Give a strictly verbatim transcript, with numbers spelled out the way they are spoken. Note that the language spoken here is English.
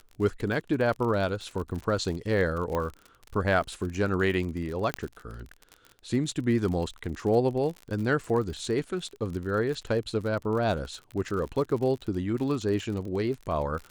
with connected apparatus for compressing air or perhaps for generating the electric current, seems to be the most controllable and therefore the safest of the various types of apparatus which are applicable to the utilization of wave power